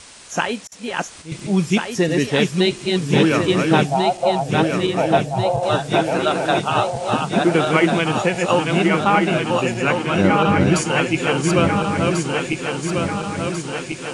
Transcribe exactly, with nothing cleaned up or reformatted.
seit die ersten mit U siebzehn beschäftigt, in Plastik, in Plastik, in Plastik, du, das war ich meine Chefs auch in der Party. Wir müssen eigentlich darüber,